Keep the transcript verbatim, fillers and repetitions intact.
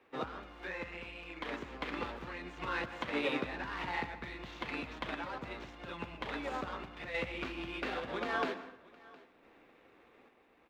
I'm famous, and my friends might say that I haven't changed, but I'll ditch them once I'm paid. Well, now